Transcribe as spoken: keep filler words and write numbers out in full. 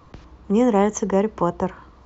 мне нравится гарри поттер